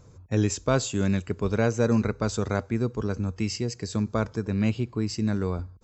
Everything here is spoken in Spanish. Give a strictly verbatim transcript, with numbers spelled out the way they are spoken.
el espacio en el que podrás dar un repaso rápido por las noticias que son parte de México y Sinaloa.